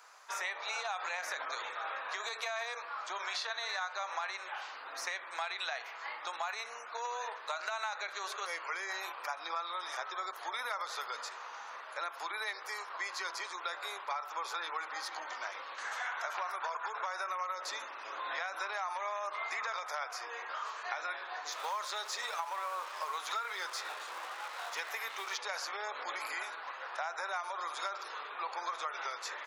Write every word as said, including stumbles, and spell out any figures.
Safely आप रह सकते हो, क्योंकि क्या है जो मिशन है यहाँ का मरीन सेफ मरीन लाइफ, तो मरीन को गंदा ना करके उसको कार्निवाल निहाती भाग पुरी रे आवश्यक अच्छे क्या पुरी रे एमती बीच अच्छी जोटा कि भारत वर्ष ये बीच कोई ना ताको आम भरपूर फायदा नबार अच्छी या थे आमर दीटा कथा अच्छी स्पोर्ट्स अच्छी आमर रोजगार भी अच्छी जेतिकी टूरिस्ट आसबे पुरी की ता देहरे आमर रोजगार लोकंर जड़ित अच्छे।